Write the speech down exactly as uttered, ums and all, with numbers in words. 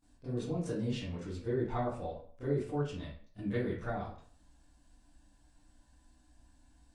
There was once a nation which was very powerful, very fortunate, and very proud.